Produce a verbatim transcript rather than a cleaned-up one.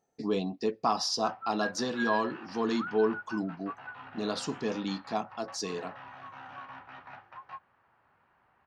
seguente passa all'Azeriol Voleibol Klubu nella Superliqa Azera.